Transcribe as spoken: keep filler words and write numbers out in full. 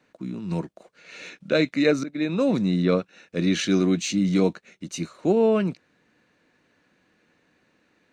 норку. «Дай-ка я загляну в нее», — решил ручеек, и тихонько